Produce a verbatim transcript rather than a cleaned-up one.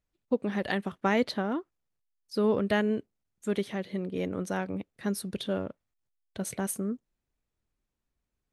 gucken halt einfach weiter. So, und dann würde ich halt hingehen und sagen, kannst du bitte das lassen?